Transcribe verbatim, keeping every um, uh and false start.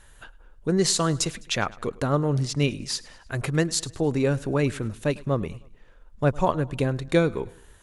When this scientific chap got down on his knees and commenced to pull the earth away from the fake mummy, my partner began to gurgle.